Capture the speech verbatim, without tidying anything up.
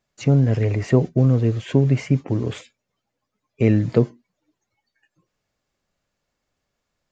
La operación la realizó uno de sus discípulos, el Dr.